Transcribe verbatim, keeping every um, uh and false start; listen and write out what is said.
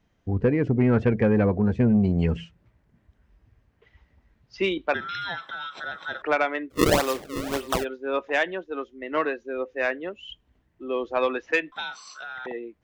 Me gustaría su opinión acerca de la vacunación en niños. Sí, para claramente a los niños mayores de doce años, de los menores de doce años, los adolescentes eh,